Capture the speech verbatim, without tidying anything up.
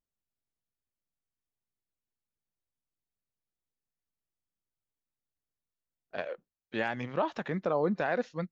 آه، يعني براحتك انت لو انت عارف.